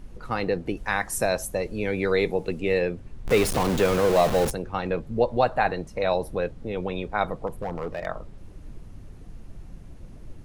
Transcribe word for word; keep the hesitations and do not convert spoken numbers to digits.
kind of the access that, you know, you're able to give based on donor levels and kind of what, what that entails with, you know, when you have a performer there.